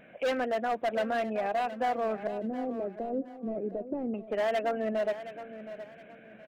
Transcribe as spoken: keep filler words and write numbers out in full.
ئێمە لە ناو پەرلەمانی عێراقدا ڕۆژانە لەگەڵ نائیبەکانی ترا لەگەڵ نوێنەرەکان